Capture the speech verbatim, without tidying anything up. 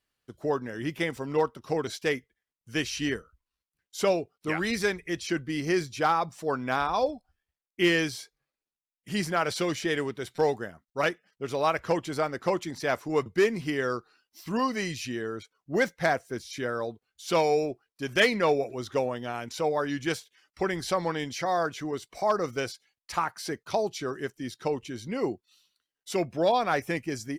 the coordinator. He came from North Dakota State this year. So the yeah. reason it should be his job for now is he's not associated with this program, right? There's a lot of coaches on the coaching staff who have been here through these years with Pat Fitzgerald. So did they know what was going on? So are you just putting someone in charge who was part of this toxic culture if these coaches knew? So Braun, I think, is the